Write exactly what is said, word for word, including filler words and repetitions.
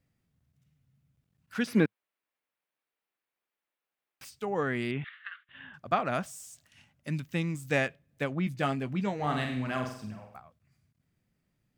Christmas story about us and the things that, that we've done that we don't want anyone else to know about.